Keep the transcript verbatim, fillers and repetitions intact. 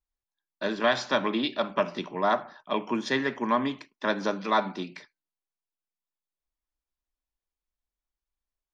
Es va establir, en particular, el Consell Econòmic Transatlàntic.